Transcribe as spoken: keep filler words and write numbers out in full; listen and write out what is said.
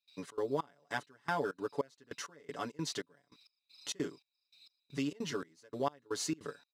for a while after Howard requested a trade on Instagram. two. The injuries at wide receiver.